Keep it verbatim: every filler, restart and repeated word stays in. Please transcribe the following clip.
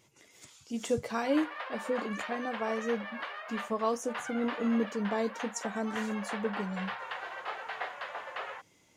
Die Türkei erfüllt in keiner Weise die Voraussetzungen, um mit den Beitrittsverhandlungen zu beginnen.